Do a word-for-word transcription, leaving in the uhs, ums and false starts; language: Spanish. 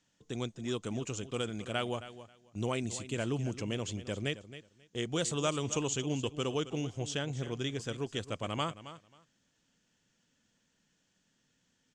Tengo entendido que en muchos sectores de Nicaragua no hay ni siquiera luz, mucho menos internet. Eh, voy a saludarle un solo segundo, pero voy con José Ángel Rodríguez Cerruqui hasta Panamá.